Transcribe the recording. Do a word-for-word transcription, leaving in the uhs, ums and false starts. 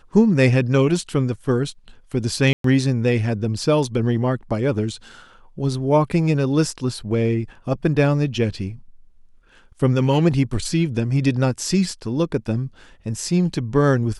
whom they had noticed from the first, for the same reason they had themselves been remarked by others, was walking in a listless way up and down the jetty. From the moment he perceived them, he did not cease to look at them, and seemed to burn with